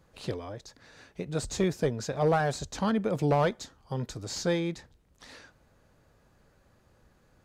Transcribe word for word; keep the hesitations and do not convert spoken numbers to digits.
light, it does two things. It allows a tiny bit of light onto the seed,